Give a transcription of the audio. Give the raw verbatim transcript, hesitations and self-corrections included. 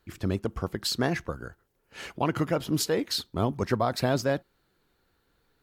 to make the perfect smash burger. Want to cook up some steaks? Well, ButcherBox has that.